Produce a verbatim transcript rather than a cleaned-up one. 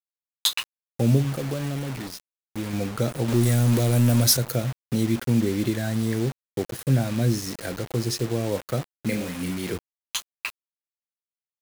Omugga gwa Namajuzi gwe mugga oguyamba bannamasaka n'ebitundu ebiriraanyeewo okufuna amazzi agakozesebwa awaka ne mu nnimiro.